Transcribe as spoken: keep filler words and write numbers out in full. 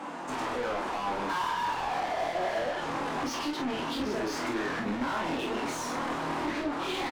Uh, excuse me. Excuse me. Nice.